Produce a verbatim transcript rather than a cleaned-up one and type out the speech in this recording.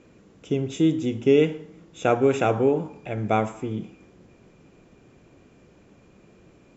Kimchi Jjigae Shabu Shabu and Barfi